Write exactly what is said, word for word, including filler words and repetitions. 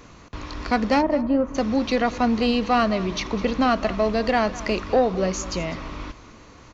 Когда родился Бутеров Андрей Иванович, губернатор Волгоградской области?